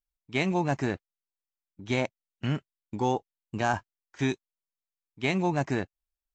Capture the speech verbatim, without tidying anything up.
言語学。げ、ん、ご、が、く。言語学。